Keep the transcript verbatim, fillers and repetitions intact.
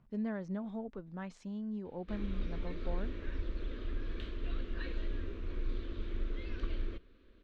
Then there is no hope of my seeing you open the board?